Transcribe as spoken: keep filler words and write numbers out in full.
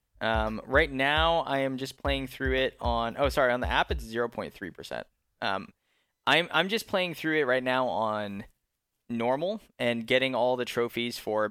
Um, right now, I am just playing through it on. Oh, sorry, on the app it's zero point three percent. Um, I'm I'm just playing through it right now on normal and getting all the trophies for